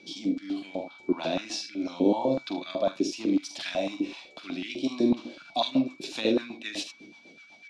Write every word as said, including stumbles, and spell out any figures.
im Büro Rise Law. Du arbeitest hier mit drei Kolleginnen an Fällen des